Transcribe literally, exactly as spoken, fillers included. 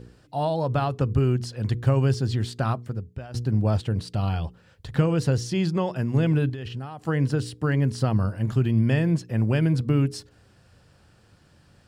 all about the boots, and Tecovas is your stop for the best in Western style. Tecovas has seasonal and limited edition offerings this spring and summer, including men's and women's boots.